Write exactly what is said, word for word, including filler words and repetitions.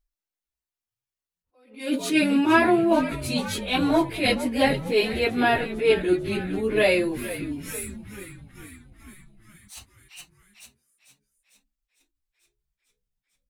Odiochieng' mar wuok tich emoket ga thenge mar bedo gi bura e ofis.